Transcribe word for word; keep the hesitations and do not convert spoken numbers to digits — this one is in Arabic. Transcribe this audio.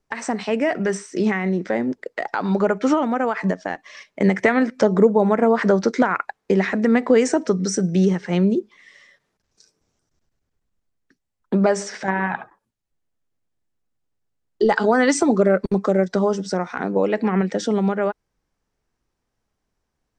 احسن حاجة، بس يعني فاهم، ما جربتوش ولا مرة واحدة، فانك تعمل تجربة مرة واحدة وتطلع الى حد ما كويسة بتتبسط بيها، فاهمني؟ بس ف لا، هو انا لسه ما جرر... ما قررتهاش بصراحة، انا بقول لك ما عملتهاش الا مرة واحدة.